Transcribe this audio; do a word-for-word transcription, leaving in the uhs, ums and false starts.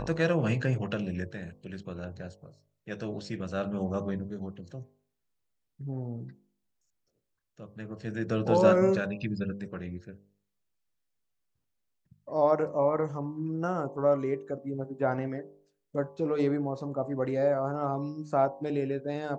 तो कह रहा हूँ वहीं कहीं होटल ले लेते हैं पुलिस बाजार के आसपास, या तो उसी बाजार में होगा कोई ना कोई होटल तो हम्म। तो अपने को फिर इधर उधर जा, और जाने की भी जरूरत नहीं पड़ेगी फिर। और और हम ना थोड़ा लेट कर दिए मतलब जाने में, बट चलो ये भी मौसम काफी बढ़िया है, और ना हम साथ में ले लेते हैं